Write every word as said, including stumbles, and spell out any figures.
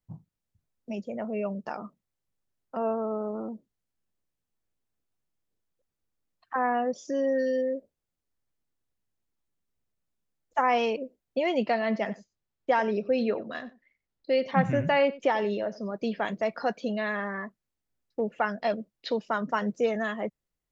每天都会用到。呃，它是在，因为你刚刚讲家里会有嘛，所以它是嗯哼，在家里有什么地方，在客厅啊、厨房，呃，厨房房间啊，还